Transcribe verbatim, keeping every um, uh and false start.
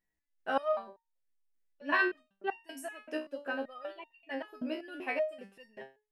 اه لا لا تمسح التوك توك، انا بقول لك احنا ناخد منه الحاجات اللي تفيدنا.